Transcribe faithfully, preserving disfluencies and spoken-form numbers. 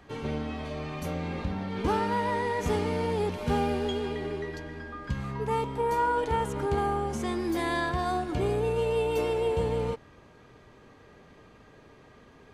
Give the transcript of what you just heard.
Was it fate that brought us close and now leave?